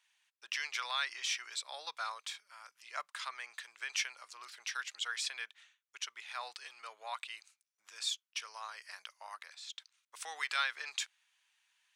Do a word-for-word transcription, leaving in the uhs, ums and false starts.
The June-July issue is all about uh, the upcoming convention of the Lutheran Church Missouri Synod, which will be held in Milwaukee this July and August. Before we dive into